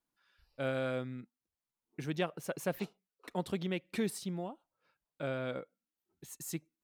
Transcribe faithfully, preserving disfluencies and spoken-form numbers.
Euh, je veux dire, ça, ça fait entre guillemets que six mois. Euh, c'est